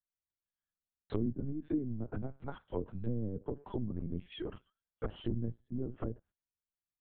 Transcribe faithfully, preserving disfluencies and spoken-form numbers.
Doeddwn i ddim yn adnabod neb o'r cwmni neithiwr, felly methu yfed.